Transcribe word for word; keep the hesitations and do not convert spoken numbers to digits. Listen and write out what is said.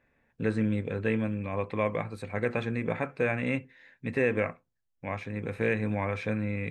لازم يبقى دايما على اطلاع بأحدث الحاجات عشان يبقى حتى يعني ايه متابع، وعشان يبقى فاهم، وعلشان